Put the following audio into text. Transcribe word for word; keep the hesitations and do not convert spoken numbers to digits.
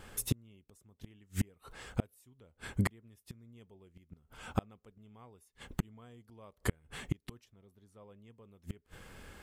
стене и посмотрели вверх. Отсюда гребня стены не было видно. Она поднималась, прямая и гладкая, и точно разрезала небо на две